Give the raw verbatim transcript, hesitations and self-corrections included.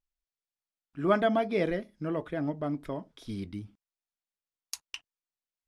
Lwanda Magere nolokore ang'o bang' tho Kidi?